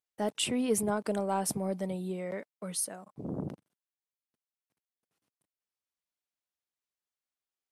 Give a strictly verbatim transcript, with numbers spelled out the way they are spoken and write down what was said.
That tree is not gonna last more than a year or so.